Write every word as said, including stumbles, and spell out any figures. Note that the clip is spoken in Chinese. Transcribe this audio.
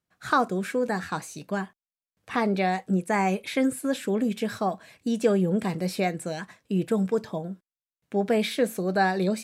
好读书的好习惯，盼着你在深思熟虑之后，依旧勇敢地选择与众不同，不被世俗的流行